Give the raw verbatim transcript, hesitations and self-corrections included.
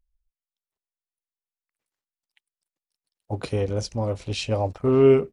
Ok, laisse-moi réfléchir un peu.